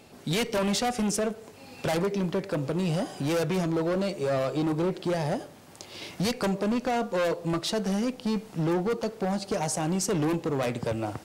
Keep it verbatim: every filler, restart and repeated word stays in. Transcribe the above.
ये तौनिशा Finserv private limited company है। ये अभी हम लोगों ने इनोग्रेट किया है। ये कंपनी का मकसद है कि लोगों तक पहुंच के आसानी से लोन प्रोवाइड करना।